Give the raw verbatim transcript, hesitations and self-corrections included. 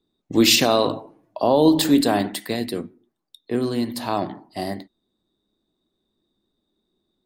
We shall all three dine together early in town, and